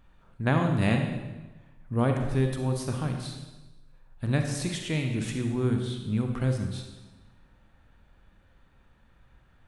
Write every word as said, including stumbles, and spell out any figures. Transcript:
Now and then, ride with her towards the heights, and let us exchange a few words in your presence.